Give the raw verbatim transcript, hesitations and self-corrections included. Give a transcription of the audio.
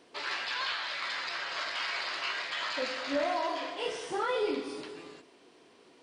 The floor is silent.